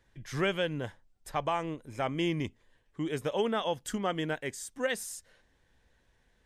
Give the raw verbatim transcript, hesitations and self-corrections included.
driven Thabang Dlamini, who is the owner of Tumamina Express.